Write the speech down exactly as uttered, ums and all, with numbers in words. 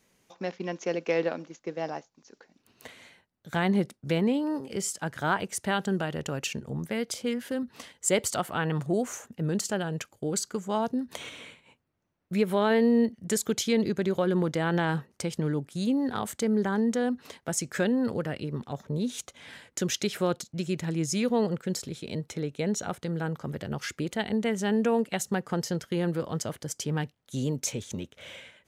mehr finanzielle Gelder, um dies gewährleisten zu können. Reinhild Wenning ist Agrarexpertin bei der Deutschen Umwelthilfe, selbst auf einem Hof im Münsterland groß geworden. Wir wollen diskutieren über die Rolle moderner Technologien auf dem Lande, was sie können oder eben auch nicht. Zum Stichwort Digitalisierung und künstliche Intelligenz auf dem Land kommen wir dann noch später in der Sendung. Erstmal konzentrieren wir uns auf das Thema Gentechnik.